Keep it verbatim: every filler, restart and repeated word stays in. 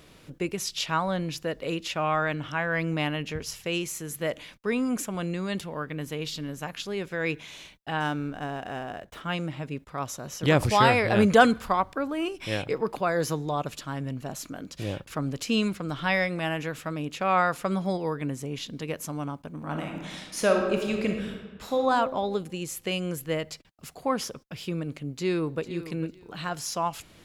The biggest challenge that H R and hiring managers face is that bringing someone new into organization is actually a very um, uh, uh, time-heavy process. It yeah, require, for sure. Yeah. I mean, done properly, yeah. it requires a lot of time investment yeah. from the team, from the hiring manager, from H R, from the whole organization to get someone up and running. So if you can pull out all of these things that, of course, a human can do, but do, you can but do. have soft